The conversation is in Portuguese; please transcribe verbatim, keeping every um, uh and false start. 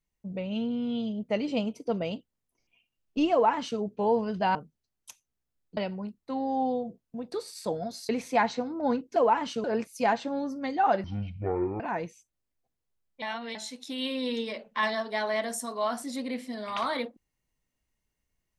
bem inteligente também. E eu acho o povo da é muito muito sons. Eles se acham muito, eu acho, eles se acham os melhores. Os maiores. Eu acho que a galera só gosta de Grifinória